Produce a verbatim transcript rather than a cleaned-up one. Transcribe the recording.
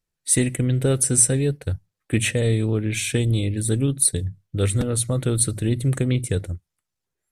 Все рекомендации Совета, включая его решения и резолюции, должны рассматриваться Третьим комитетом.